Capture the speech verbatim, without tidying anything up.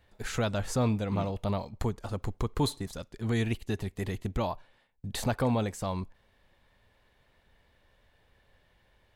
shreddar sönder de här mm. låtarna på ett, alltså på, på ett positivt sätt. Det var ju riktigt, riktigt, riktigt bra. Snacka om att liksom